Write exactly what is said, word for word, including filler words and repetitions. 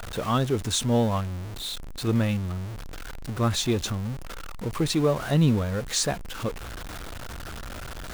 to either of the small islands, to the mainland, to Glacier Tongue, or pretty well anywhere except Hut.